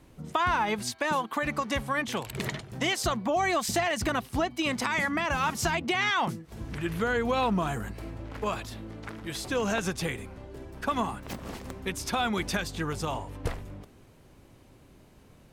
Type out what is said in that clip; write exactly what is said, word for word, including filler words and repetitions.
Five spell critical differential. This arboreal set is gonna flip the entire meta upside down. You did very well, Myron. But you're still hesitating. Come on. It's time we test your resolve.